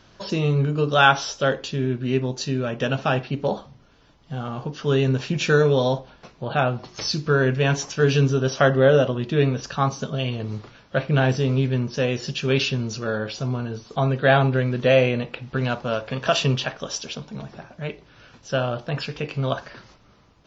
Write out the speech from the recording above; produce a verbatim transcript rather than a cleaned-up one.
Seeing Google Glass start to be able to identify people. Uh, hopefully in the future we'll we'll have super advanced versions of this hardware that'll be doing this constantly and recognizing even, say, situations where someone is on the ground during the day and it could bring up a concussion checklist or something like that, right? So thanks for taking a look.